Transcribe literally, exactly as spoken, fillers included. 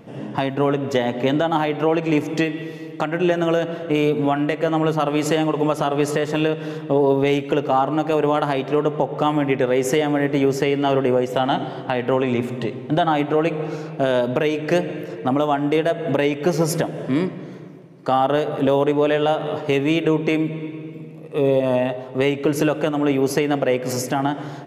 Hydraulic Jack. എന്താണ് hydraulic lift? കണ്ടിട്ടില്ലേ നിങ്ങൾ? ഈ വണ്ടിയൊക്കെ നമ്മൾ സർവീസ് ചെയ്യാൻ കൊടുക്കുമ്പോൾ സർവീസ് സ്റ്റേഷനിൽ വെഹിക്കിൾ കാറിനൊക്കെ ഒരുപാട് ഹൈറ്റിലോട്ട് പൊക്കാൻ വേണ്ടിയിട്ട് റേസ് ചെയ്യാൻ വേണ്ടിയിട്ട് യൂസ് ചെയ്യുന്ന ഒരു ഡിവൈസാണ് ഹൈഡ്രോളിക് ലിഫ്റ്റ്. എന്താണ് ഹൈഡ്രോളിക് ബ്രേക്ക്? നമ്മൾ വണ്ടിയുടെ ബ്രേക്ക് സിസ്റ്റം, കാറ് ലോറി പോലെയുള്ള ഹെവി ഡ്യൂട്ടി വെഹിക്കിൾസിലൊക്കെ നമ്മൾ യൂസ് ചെയ്യുന്ന ബ്രേക്ക് സിസ്റ്റമാണ്